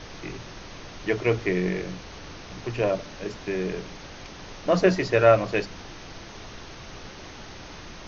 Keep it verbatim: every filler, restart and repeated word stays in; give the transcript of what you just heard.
Y yo creo que, escucha, este, no sé si será, no sé,